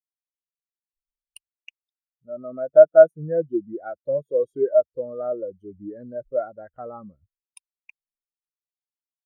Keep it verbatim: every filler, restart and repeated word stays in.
Nɔnɔmetata si nye dzobi atɔ̃ tɔsɔe etɔ̃ la le dzobi ene ƒe aɖaka la me.